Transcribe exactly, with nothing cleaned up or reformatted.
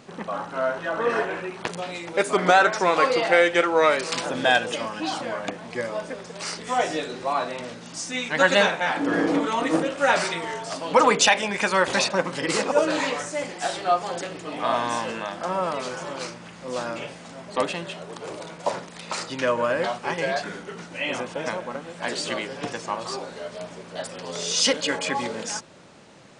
It's the Matatronics, okay? Get it right. It's the Matatronics, right? Go. You probably did a lot of damage. See, look at that hat. It would only fit rabbit ears. What are we checking because we're officially on video? Um. Oh, that's not allowed. Slow change? You know what? I hate you. Is it face up? Whatever? I just tribute this house. Shit, your tribute miss.